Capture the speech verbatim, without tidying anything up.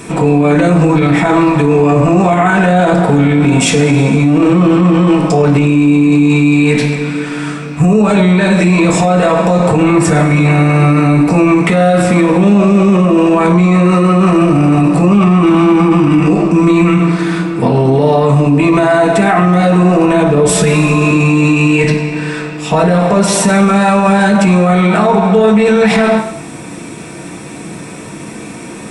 وله الحمد وهو على كل شيء قدير هو الذي خلقكم فمنكم كافر ومنكم مؤمن والله بما تعملون بصير خلق السماوات والأرض بالحق